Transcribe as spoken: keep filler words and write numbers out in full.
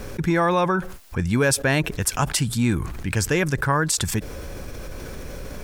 A P R lover? With U S Bank, it's up to you because they have the cards to fit